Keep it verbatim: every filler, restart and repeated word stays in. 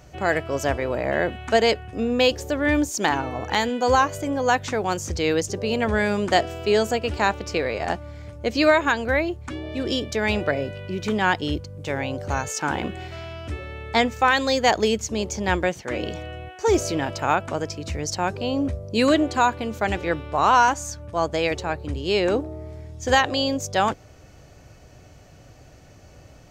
particles everywhere, but it makes the room smell, and the last thing the lecturer wants to do is to be in a room that feels like a cafeteria. If you are hungry, you eat during break. You do not eat during class time. And finally, that leads me to number three. Please do not talk while the teacher is talking. You wouldn't talk in front of your boss while they are talking to you. So that means don't